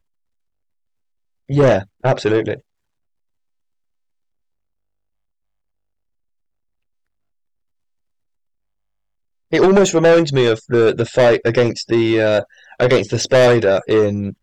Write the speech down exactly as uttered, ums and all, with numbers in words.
Yeah, absolutely. It almost reminds me of the the fight against the uh, against the spider in